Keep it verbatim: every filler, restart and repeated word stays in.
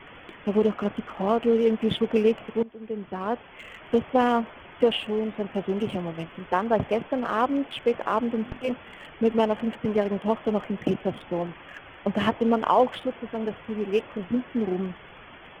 da wurde auch gerade die Kordel irgendwie schon gelegt rund um den Sarg. Das war sehr schön, so ein persönlicher Moment. Und dann war ich gestern Abend, spät Abend um zehn, mit meiner fünfzehnjährigen Tochter noch im Petersdom. Und da hatte man auch sozusagen das Privileg, so hintenrum